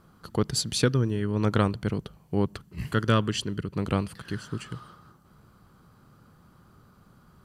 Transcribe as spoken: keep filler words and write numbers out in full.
какое-то собеседование, его на грант берут. Вот когда обычно берут на грант, в каких случаях?